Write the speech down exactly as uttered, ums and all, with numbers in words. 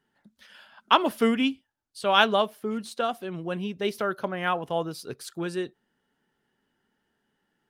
I'm a foodie, so I love food stuff. And when he they started coming out with all this exquisite